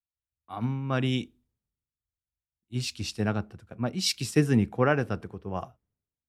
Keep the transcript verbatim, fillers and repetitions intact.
あんまり意識してなかったとか、ま、意識せずに来られたってことは、